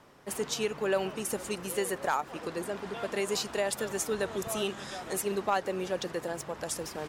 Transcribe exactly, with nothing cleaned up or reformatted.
Să circule un pic, să fluidizeze traficul. De exemplu, după treizeci și trei aștept destul de puțin, în schimb după alte mijloace de transport aștept mai